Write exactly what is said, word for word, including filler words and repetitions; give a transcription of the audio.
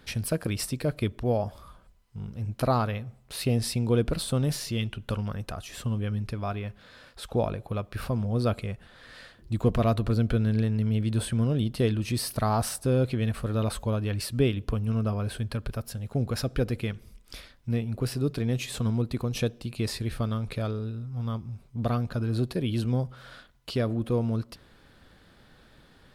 scienza cristica che può entrare sia in singole persone sia in tutta l'umanità. Ci sono ovviamente varie scuole, quella più famosa che di cui ho parlato per esempio nelle, nei miei video sui monoliti è il Lucis Trust, che viene fuori dalla scuola di Alice Bailey, poi ognuno dava le sue interpretazioni. Comunque sappiate che in queste dottrine ci sono molti concetti che si rifanno anche a una branca dell'esoterismo che ha avuto molti